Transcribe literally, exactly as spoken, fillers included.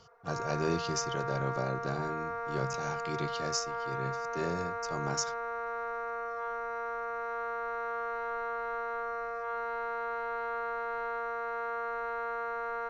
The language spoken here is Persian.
از ادای کسی را درآوردن یا تحقیر کسی گرفته تا مسخره